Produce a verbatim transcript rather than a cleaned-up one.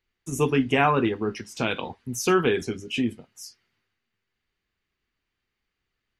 is the legality of Richard's title and surveys his achievements.